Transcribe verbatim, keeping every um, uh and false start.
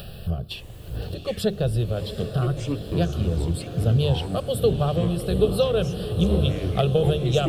tylko przekazywać to tak, jak Jezus zamierza. Apostoł Paweł jest tego wzorem i mówi, albowiem ja